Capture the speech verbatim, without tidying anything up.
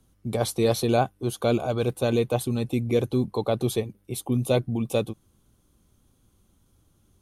Gaztea zela, euskal abertzaletasunetik gertu kokatu zen, hizkuntzak bultzatuz.